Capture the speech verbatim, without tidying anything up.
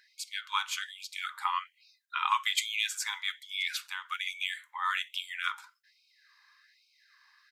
It's been blood sugars dot com. I uh, hope you join us. It's going to be a blast with everybody in there. We're already gearing up.